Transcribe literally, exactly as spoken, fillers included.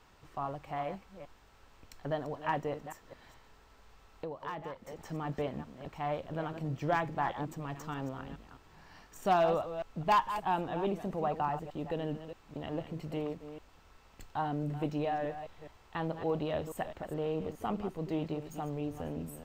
file, okay? And then it will add it, it will add it to my bin, okay? And then I can drag that into my timeline. So that's um, a really simple way, guys, if you're gonna, you know, looking to do um, the video and the audio separately, which some people do do for some reasons.